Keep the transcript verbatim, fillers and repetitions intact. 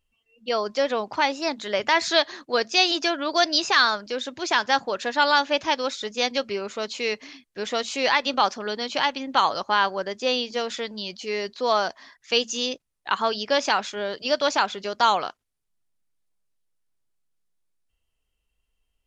有这种快线之类，但是我建议就如果你想就是不想在火车上浪费太多时间，就比如说去，比如说去爱丁堡，从伦敦去爱丁堡的话，我的建议就是你去坐飞机，然后一个小时一个多小时就到了。